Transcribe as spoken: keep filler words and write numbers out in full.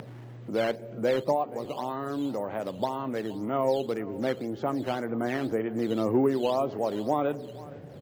that they thought was armed or had a bomb. They didn't know, but he was making some kind of demands. They didn't even know who he was, what he wanted.